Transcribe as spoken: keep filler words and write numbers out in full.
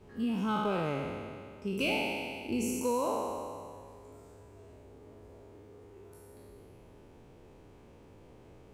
यहाँ पर है, ठीक है। इसको